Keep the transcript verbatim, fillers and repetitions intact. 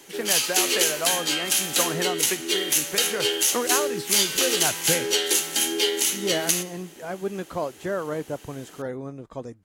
That's out there that all the Yankees don't hit on the big free agent pitcher. In reality, it's really not fair. Yeah, I mean, and I wouldn't have called Jarrett Wright at that point in his career. I wouldn't have called a